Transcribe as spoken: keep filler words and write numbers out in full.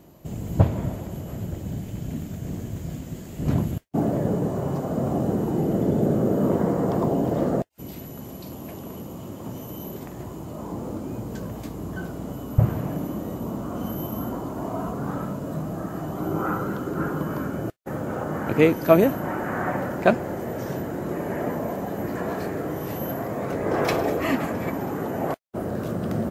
Okay, come here. Come.